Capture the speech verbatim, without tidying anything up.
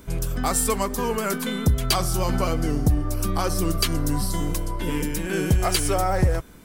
I saw my comment too. I saw my me. I saw Timisu. I saw I am.